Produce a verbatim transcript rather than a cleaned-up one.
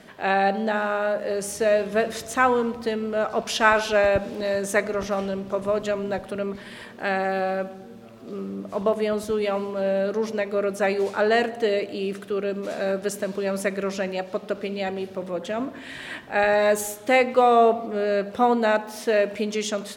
Na, w całym tym obszarze zagrożonym powodzią, na którym obowiązują różnego rodzaju alerty i w którym występują zagrożenia podtopieniami i powodzią. Z tego ponad pięćdziesiąt